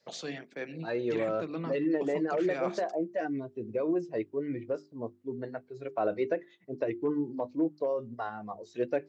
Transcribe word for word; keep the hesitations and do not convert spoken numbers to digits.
شخصيا، فاهمني؟ دي الحته ايوه، اللي انا لان لان بفكر اقول لك، فيها انت احسن. انت اما تتجوز هيكون مش بس مطلوب منك تصرف على بيتك، انت هيكون مطلوب تقعد مع مع اسرتك